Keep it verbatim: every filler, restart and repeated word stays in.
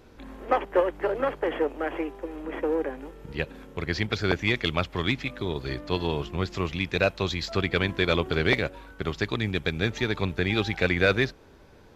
No, no estoy así como muy segura, ¿no? Ya, porque siempre se decía que el más prolífico de todos nuestros literatos históricamente era Lope de Vega, pero usted, con independencia de contenidos y calidades,